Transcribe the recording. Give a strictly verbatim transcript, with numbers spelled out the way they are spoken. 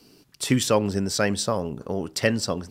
two songs in the same song or ten songs.